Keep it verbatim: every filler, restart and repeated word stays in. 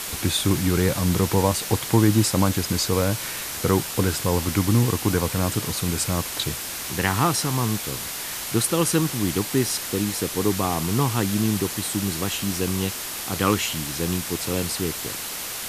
dopisu Jurie Andropova z odpovědi Samantě Smyslové, kterou odeslal v dubnu roku devatenáct set osmdesát tři. Drahá Samanto, dostal jsem tvůj dopis, který se podobá mnoha jiným dopisům z vaší země a dalších zemí po celém světě.